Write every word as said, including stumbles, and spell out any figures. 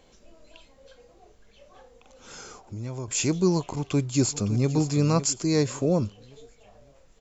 у меня вообще было крутое детство мне был двенадцатый айфон